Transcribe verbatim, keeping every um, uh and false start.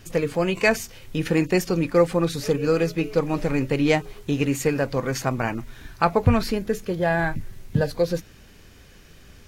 telefónicas y frente a estos micrófonos sus servidores Víctor Monterrentería y Griselda Torres Zambrano. ¿A poco no sientes que ya las cosas